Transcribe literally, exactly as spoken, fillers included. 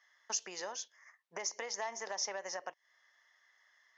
dos pisos després d'anys de la seva desaparició.